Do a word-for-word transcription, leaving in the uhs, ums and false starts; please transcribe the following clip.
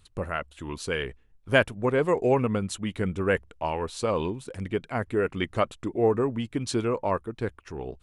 perhaps you will say, that whatever ornaments we can direct ourselves and get accurately cut to order we consider architectural.